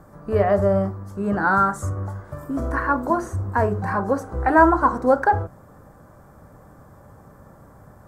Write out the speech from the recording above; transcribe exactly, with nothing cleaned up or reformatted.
يعذى ينقاس يتحقص أي تحقص على ما خاطر توقع